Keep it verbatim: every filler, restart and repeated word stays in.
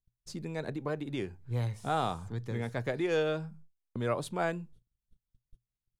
dengan adik-beradik dia. Yes, ha, betul. Dengan kakak dia, Amirah Osman.